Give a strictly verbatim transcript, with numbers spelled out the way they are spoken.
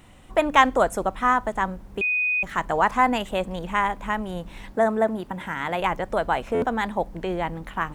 เป็นการตรวจสุขภาพประจำปีค่ะแต่ว่าถ้าในเคสนี้ถ้าถ้ามีเริ่มเริ่มมีปัญหาอะไรอาจจะตรวจบ่อยขึ้นประมาณหกเดือนครั้ง